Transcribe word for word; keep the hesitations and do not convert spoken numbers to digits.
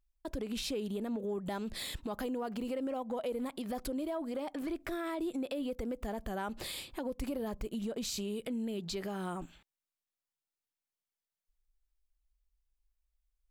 turigiceirie na mugunda mwaka-ini wa ngiri igĩrĩ mĩrongo ĩrĩ na ithatũ nĩ raugire thirikari nĩ ĩigĩte mĩtaratara ya gutigĩrĩra atĩ irio ici nĩ njega.